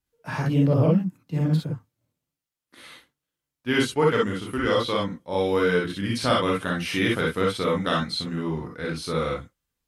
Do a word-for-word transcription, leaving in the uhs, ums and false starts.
Har de ændret holdning, de her mennesker? Det spurgte jeg dem jo selvfølgelig også om, og øh, hvis vi lige tager Wolfgang Schäfer i første omgang, som jo altså